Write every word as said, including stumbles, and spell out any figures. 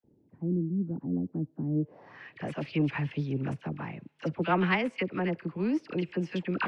keine Liebe, I like my style. Da ist auf jeden Fall für jeden was dabei. Das Programm heißt, sie hat immer nett gegrüßt und ich bin zwischen dem